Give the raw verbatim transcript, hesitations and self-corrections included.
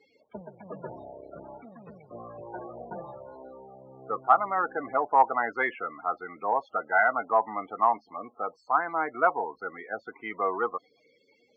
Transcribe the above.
The Pan American Health Organization has endorsed a Guyana government announcement that cyanide levels in the Essequibo River